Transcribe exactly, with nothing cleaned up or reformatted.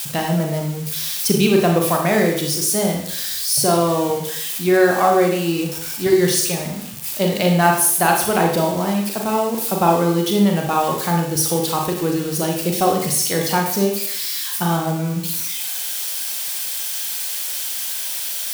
them, and then to be with them before marriage is a sin. So you're already, you're you're scaring me. And and that's that's what I don't like about about religion and about kind of this whole topic, was it was like, it felt like a scare tactic. Um,